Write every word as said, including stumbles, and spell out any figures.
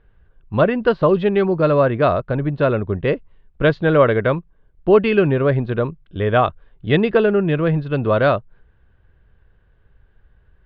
మరింత సౌజన్యము గలవారిగా కనిపించాలనుకుంటే ప్రశ్నలు అడగటం, పోటీలు నిర్వహించడం లేదా ఎన్నికలను నిర్వహించడం ద్వారా